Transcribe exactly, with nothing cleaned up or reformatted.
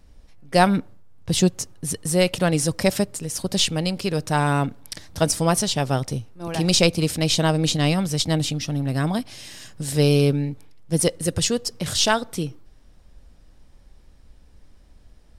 גם פשוט, זה, זה כאילו אני זוקפת לזכות השמנים, כאילו את הטרנספורמציה שעברתי. מעולה. כי מי שהייתי לפני שנה ומי שנה היום, זה שני אנשים שונים לגמרי. ו, וזה זה פשוט הכשרתי.